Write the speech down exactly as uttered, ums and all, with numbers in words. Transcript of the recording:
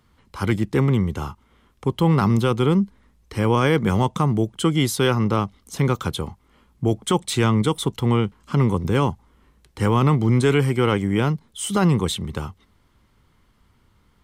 다르기 때문입니다. 보통 남자들은 대화에 명확한 목적이 있어야 한다 생각하죠. 목적 지향적 소통을 하는 건데요. 대화는 문제를 해결하기 위한 수단인 것입니다.